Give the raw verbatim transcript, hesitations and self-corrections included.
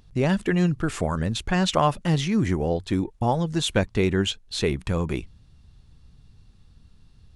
The afternoon performance passed off as usual to all of the spectators save Toby.